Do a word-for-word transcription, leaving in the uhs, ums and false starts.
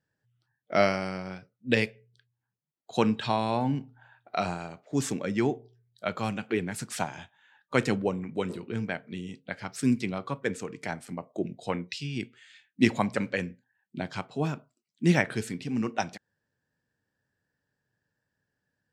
เอ่อเด็กคนท้องเอ่อผู้สูงอายุแล้วก็นักเรียนนักศึกษาก็จะวนวนอยู่เรื่องแบบนี้นะครับซึ่งจริงแล้วก็เป็นสวัสดิการสำหรับกลุ่มคนที่มีความจำเป็นนะครับเพราะว่านี่แหละคือสิ่งที่มนุษย์ต่างจาก